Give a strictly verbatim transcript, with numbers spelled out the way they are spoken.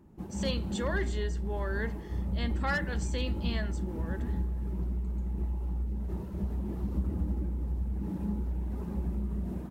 Saint George's Ward and part of Saint Anne's Ward.